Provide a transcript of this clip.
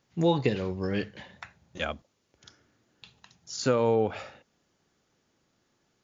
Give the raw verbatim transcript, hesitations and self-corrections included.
We'll get over it. Yeah. So